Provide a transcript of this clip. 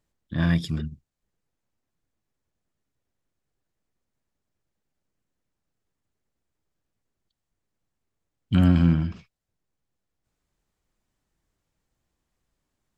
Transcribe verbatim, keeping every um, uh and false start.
Ai, que mano. Uhum.